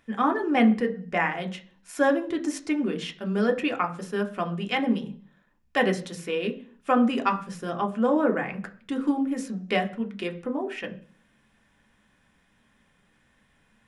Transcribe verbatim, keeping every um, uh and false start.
an ornamented badge serving to distinguish a military officer from the enemy, that is to say, from the officer of lower rank to whom his death would give promotion.